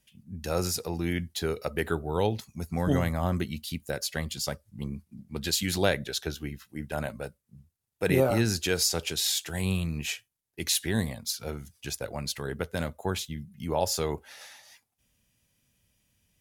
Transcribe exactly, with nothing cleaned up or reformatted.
does allude to a bigger world with more mm. going on, but you keep that strange. It's like, I mean, we'll just use Leg just because we've we've done it, but but yeah. it is just such a strange experience of just that one story. But then, of course, you you also